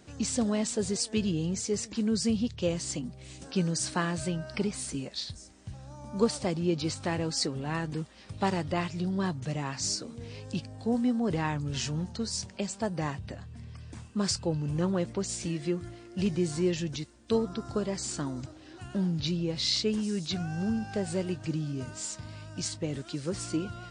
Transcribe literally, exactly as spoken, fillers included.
E são essas experiências que nos enriquecem, que nos fazem crescer. Gostaria de estar ao seu lado para dar-lhe um abraço e comemorarmos juntos esta data. Mas como não é possível, lhe desejo de todo o coração um dia cheio de muitas alegrias. Espero que você